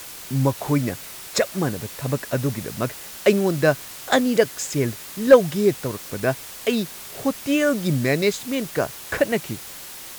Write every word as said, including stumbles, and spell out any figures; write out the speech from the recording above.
ꯃꯈꯣꯏꯅ ꯆꯞ ꯃꯥꯟꯅꯕ ꯊꯕꯛ ꯑꯗꯨꯒꯤꯗꯃꯛ ꯑꯩꯉꯣꯟꯗ ꯑꯅꯤꯔꯛ ꯁꯦꯜ ꯂꯧꯒꯦ ꯇꯧꯔꯛꯄꯗ ꯑꯩ ꯍꯣꯇꯦꯜꯒꯤ ꯃꯦꯅꯦꯖꯃꯦꯟꯠꯀ ꯈꯠꯅꯈꯤ꯫